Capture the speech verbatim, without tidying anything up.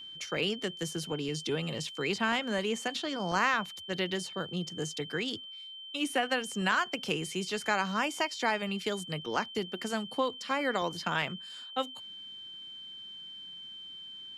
trade that this is what he is doing in his free time, and that he essentially laughed that it has hurt me to this degree. He said that it's not the case. He's just got a high sex drive and he feels neglected because I'm, quote, tired all the time. Of